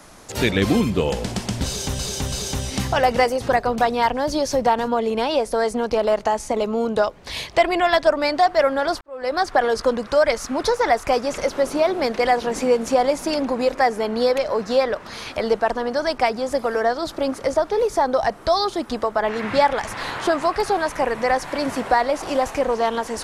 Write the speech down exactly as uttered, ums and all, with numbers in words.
Telemundo. Hola, gracias por acompañarnos. Yo soy Dana Molina y esto es Notialertas Telemundo. Terminó la tormenta, pero no los problemas para los conductores. Muchas de las calles, especialmente las residenciales, siguen cubiertas de nieve o hielo. El Departamento de Calles de Colorado Springs está utilizando a todo su equipo para limpiarlas. Su enfoque son las carreteras principales y las que rodean las escuelas.